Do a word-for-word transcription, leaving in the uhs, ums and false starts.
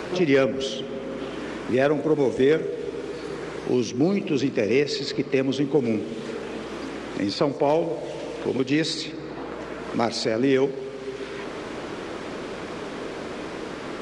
Tiramos, vieram promover os muitos interesses que temos em comum. Em São Paulo, como disse, Marcelo e eu